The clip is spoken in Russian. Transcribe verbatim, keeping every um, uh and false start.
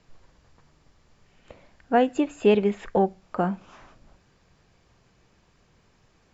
войти в сервис окко